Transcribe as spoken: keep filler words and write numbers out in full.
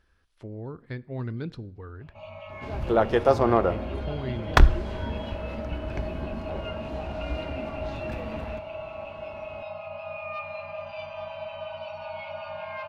For an ornamental word, claqueta sonora. Coin.